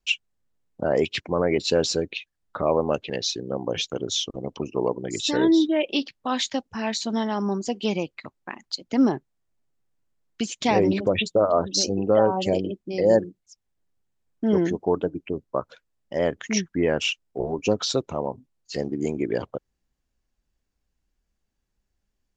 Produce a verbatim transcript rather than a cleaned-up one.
Ha, ekipmana geçersek kahve makinesinden başlarız. Sonra buzdolabına geçeriz. Sence ilk başta personel almamıza gerek yok bence, değil mi? Biz Ya ilk kendimiz bir başta şekilde aslında idare kendi, eğer ederiz. yok Hı, yok orada bir dur bak. Eğer hı, küçük bir yer olacaksa tamam. Sen dediğin gibi yaparız.